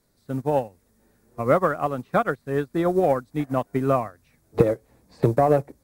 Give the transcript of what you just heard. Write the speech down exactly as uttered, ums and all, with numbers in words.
involved. However, Alan Chatter says the awards need not be large. They're symbolic